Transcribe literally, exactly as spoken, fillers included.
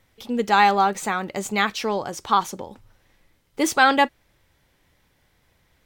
making the dialogue sound as natural as possible. This wound up